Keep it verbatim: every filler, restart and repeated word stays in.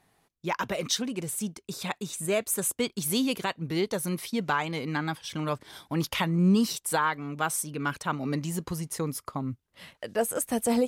Ja, aber entschuldige, das sieht, ich, ich selbst, das Bild, ich sehe hier gerade ein Bild, da sind vier Beine ineinander verschlungen drauf und ich kann nicht sagen, was sie gemacht haben, um in diese Position zu kommen. Das ist tatsächlich